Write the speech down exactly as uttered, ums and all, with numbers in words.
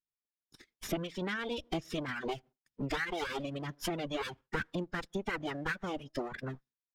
Semifinali e finale. Gare a eliminazione diretta in partita di andata e ritorno.